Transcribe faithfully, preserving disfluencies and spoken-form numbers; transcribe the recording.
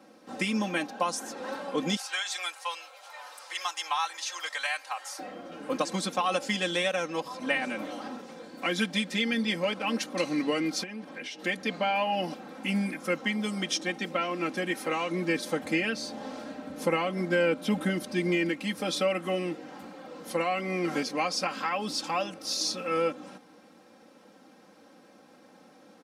Teammoment passt und nicht Lösungen von, wie man die mal in der Schule gelernt hat. Und das müssen vor allem viele Lehrer noch lernen. Also die Themen, die heute angesprochen worden sind, Städtebau in Verbindung mit Städtebau natürlich Fragen des Verkehrs, Fragen der zukünftigen Energieversorgung, Fragen des Wasserhaushalts, äh,